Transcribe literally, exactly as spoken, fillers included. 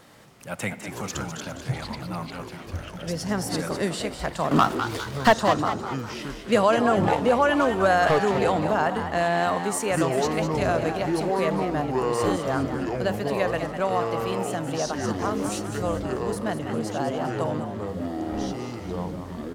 Jag tänkte första gången släppte jag igenom den andra. Det finns hemskt mycket om ursäkt, herr talman. Herr talman. Vi har en, o- vi har en orolig omvärld eh, och vi ser de förskräckliga övergrepp som sker mot människor i Syrien. Och därför tycker jag är väldigt bra att det finns en bred acceptans för, hos människor i Sverige att de